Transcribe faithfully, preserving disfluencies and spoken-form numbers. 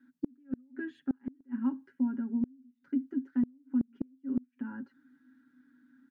Ideologisch war eine der Hauptforderungen die strikte Trennung von Kirche und Staat.